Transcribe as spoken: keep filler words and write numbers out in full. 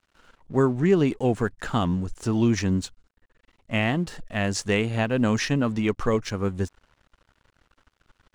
were really overcome with delusions, and as they had a notion of the approach of a visit,